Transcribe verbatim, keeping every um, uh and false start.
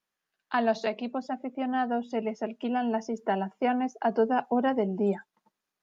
A los equipos aficionados se les alquilan las instalaciones a toda hora del día.